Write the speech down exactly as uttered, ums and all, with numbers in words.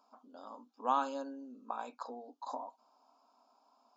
uh, Brian Michael Cox.